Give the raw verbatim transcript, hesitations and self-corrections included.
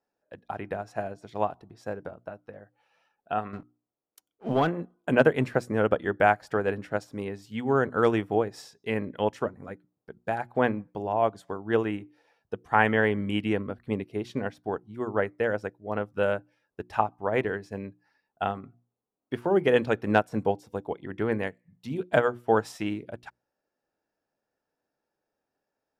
Adidas has. There's a lot to be said about that there. Um, one another interesting note about your backstory that interests me is you were an early voice in ultra running, like back when blogs were really the primary medium of communication in our sport. You were right there as like one of the the top writers. And um, before we get into like the nuts and bolts of like what you were doing there, do you ever foresee a time